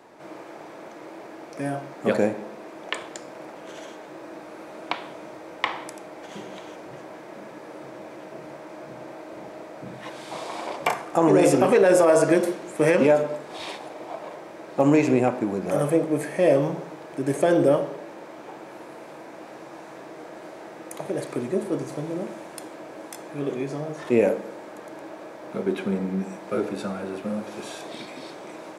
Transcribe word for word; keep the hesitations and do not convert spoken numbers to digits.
Yeah. Okay. Yep. I'm I, think I think those eyes are good for him. Yeah. I'm reasonably happy with that. And I think with him, the defender, I think that's pretty good for the defender, no? If you look at his eyes. Yeah. Go between both his eyes as well. Just